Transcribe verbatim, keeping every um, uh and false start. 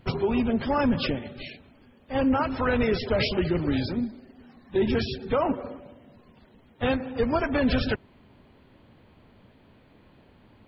believe in climate change. And not for any especially good reason. They just don't. And it would have been just a